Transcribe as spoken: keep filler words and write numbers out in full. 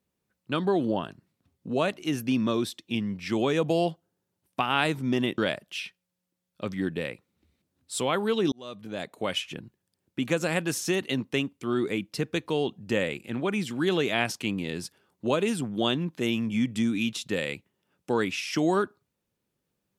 Number one, what is the most enjoyable five-minute stretch of your day? So I really loved that question because I had to sit and think through a typical day. And what he's really asking is, what is one thing you do each day for a short